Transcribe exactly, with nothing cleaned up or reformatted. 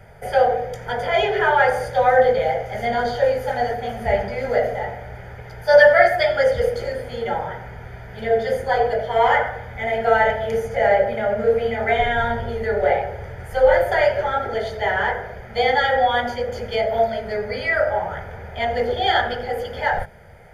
So I'll tell you how I started it, and then I'll show you some of the things I do with it. So the first thing was just two feet on, you know, just like the pot, and I got it used to, you know, moving around either way. So once I accomplished that, then I wanted to get only the rear on. And with him, because he kept